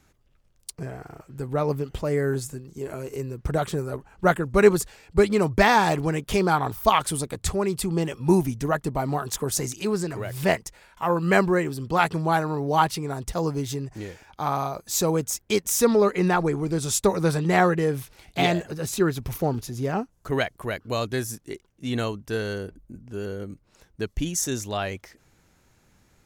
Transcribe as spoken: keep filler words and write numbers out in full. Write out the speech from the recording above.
uh, the relevant players, the, you know, in the production of the record. But it was, but you know, Bad, when it came out on Fox, it was like a twenty-two minute movie directed by Martin Scorsese. It was an Correct. event. I remember it. It was in black and white. I remember watching it on television. Yeah. Uh, so it's it's similar in that way, where there's a story, there's a narrative, and yeah. a series of performances. Yeah. Correct. Correct. Well, there's, you know, the the the piece is like,